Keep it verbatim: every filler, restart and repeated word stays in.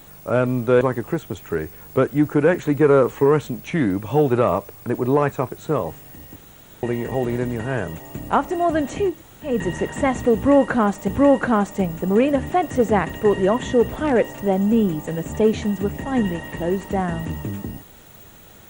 and uh, like a Christmas tree, but you could actually get a fluorescent tube, hold it up, and it would light up itself, holding it, holding it in your hand. After more than two decades of successful broadcasting, broadcasting, the Marine Offences Act brought the offshore pirates to their knees, and the stations were finally closed down.